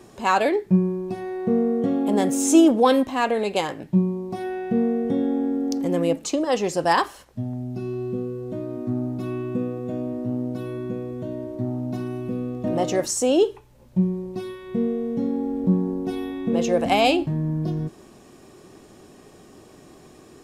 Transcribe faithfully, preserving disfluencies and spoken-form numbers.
pattern, and then C one pattern again. And then we have two measures of F. A measure of C, measure of A,